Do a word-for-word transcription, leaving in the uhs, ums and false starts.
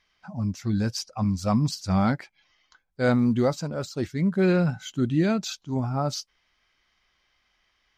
und zuletzt am Samstag. Ähm, du hast in Österreich-Winkel studiert, du hast